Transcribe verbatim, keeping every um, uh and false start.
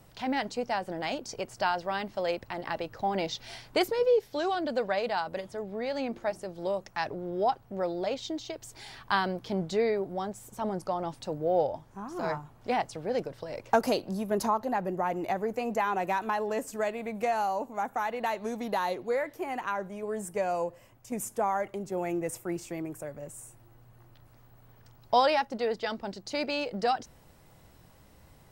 Came out in two thousand eight. It stars Ryan Philippe and Abbey Cornish. This movie flew under the radar, but it's a really impressive look at what relationships um, can do once someone's gone off to war. Ah. So, yeah, it's a really good flick. Okay, you've been talking. I've been writing everything down. I got my list ready to go for my Friday night movie night. Where can our viewers go to start enjoying this free streaming service? All you have to do is jump onto Tubi dot